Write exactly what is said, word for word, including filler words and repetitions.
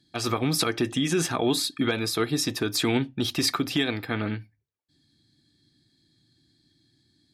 Also warum sollte dieses Haus über eine solche Situation nicht diskutieren können?